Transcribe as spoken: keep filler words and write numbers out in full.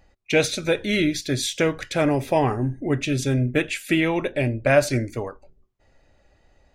Just to the east is Stoke Tunnel Farm, which is in Bitchfield and Bassingthorpe.